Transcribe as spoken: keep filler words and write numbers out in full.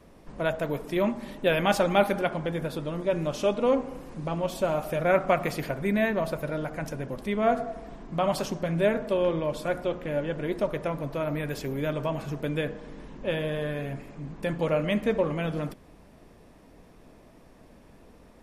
para esta cuestión, y además, al margen de las competencias autonómicas, nosotros vamos a cerrar parques y jardines, vamos a cerrar las canchas deportivas, vamos a suspender todos los actos que había previsto, aunque estaban con todas las medidas de seguridad, los vamos a suspender eh, temporalmente, por lo menos durante